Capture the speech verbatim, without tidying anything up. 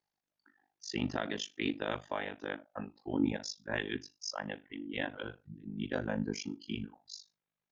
Zehn Tage später feierte "Antonias Welt" seine Premiere in den niederländischen Kinos.